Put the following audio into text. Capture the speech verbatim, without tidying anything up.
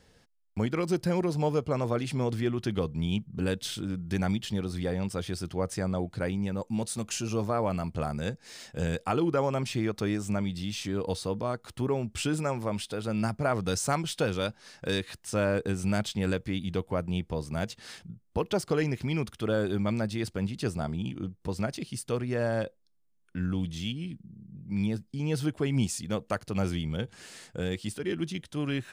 Moi drodzy, tę rozmowę planowaliśmy od wielu tygodni, lecz dynamicznie rozwijająca się sytuacja na Ukrainie no, mocno krzyżowała nam plany, ale udało nam się i oto jest z nami dziś osoba, którą przyznam wam szczerze, naprawdę, sam szczerze chcę znacznie lepiej i dokładniej poznać. Podczas kolejnych minut, które mam nadzieję spędzicie z nami, poznacie historię ludzi nie, i niezwykłej misji, no tak to nazwijmy. Historię ludzi, których